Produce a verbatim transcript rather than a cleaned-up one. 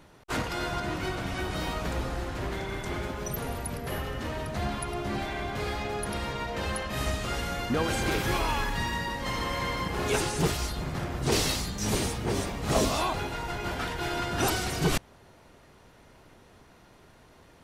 No escape. Yes.